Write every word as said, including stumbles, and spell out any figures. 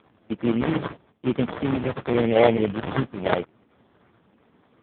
If you use, you can see this going on with the sleeping light.